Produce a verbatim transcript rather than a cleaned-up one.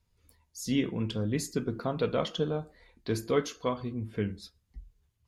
Siehe unter Liste bekannter Darsteller des deutschsprachigen Films.